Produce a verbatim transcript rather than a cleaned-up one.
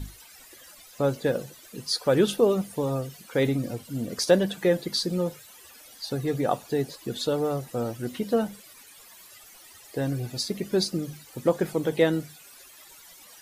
But yeah, it's quite useful for creating a, an extended to-game-tick signal. So here we update the observer uh, repeater. Then we have a sticky piston, the block in front again.